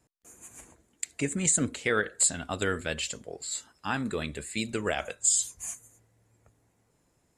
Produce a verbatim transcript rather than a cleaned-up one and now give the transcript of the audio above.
Give me some carrots and other vegetables. I'm going to feed the rabbits.